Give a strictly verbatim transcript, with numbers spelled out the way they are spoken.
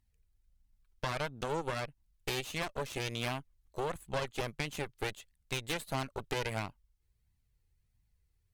ਭਾਰਤ ਦੋ ਵਾਰ Asia Oceania korfball championship ਵਿੱਚ ਤੀਜੇ ਸਥਾਨ ਉੱਤੇ ਰਿਹਾ।